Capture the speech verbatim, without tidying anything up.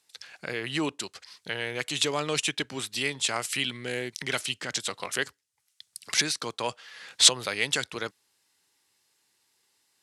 e, YouTube, e, jakieś działalności typu zdjęcia, filmy, grafika czy cokolwiek. Wszystko to są zajęcia, które